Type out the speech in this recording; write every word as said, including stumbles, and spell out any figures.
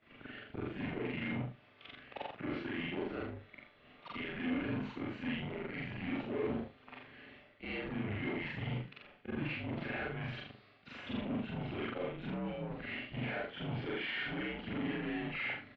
the zero U, the C equals M, and dividends with C going to A C as well. And then when you go A C, additional to have this fluid tools like undo, you have tools that shrink your image,